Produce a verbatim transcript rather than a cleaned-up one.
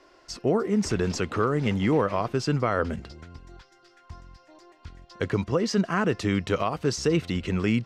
or incidents occurring in your office environment. A complacent attitude to office safety can lead